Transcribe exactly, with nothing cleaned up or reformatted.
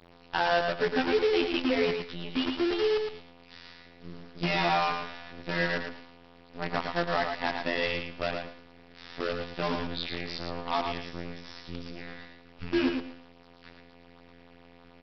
Uh, for some reason they seem very easy to me. Yeah, they're like a Hard Rock Cafe, but for the film industry, so obviously it's easier. Hmm.